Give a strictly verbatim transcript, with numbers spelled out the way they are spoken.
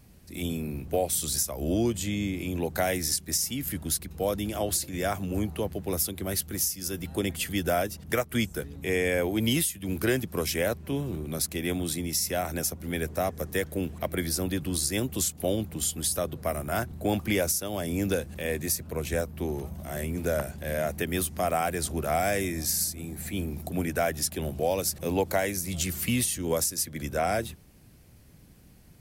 em postos de saúde, em locais específicos que podem auxiliar muito a população que mais precisa de conectividade gratuita. É o início de um grande projeto, nós queremos iniciar nessa primeira etapa até com a previsão de duzentos pontos no estado do Paraná, com ampliação ainda é, desse projeto ainda é, até mesmo para áreas rurais, enfim, comunidades quilombolas, locais de difícil acessibilidade.